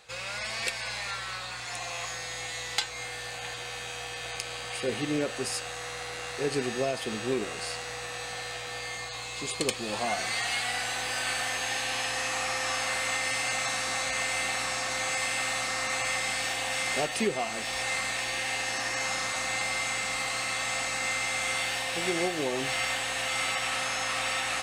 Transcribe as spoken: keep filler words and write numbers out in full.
Start heating up this edge of the glass where the glue is. Just put it up a little high. Not too high. Make it a little warm.